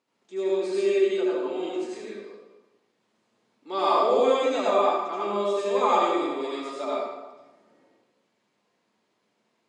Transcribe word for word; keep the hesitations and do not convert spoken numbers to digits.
気を据えていたと思うんですけれど、まあ大いなは可能性はあるように思いますが、